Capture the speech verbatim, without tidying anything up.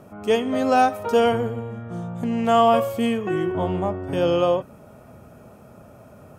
Gave me laughter, and now I feel you on my pillow.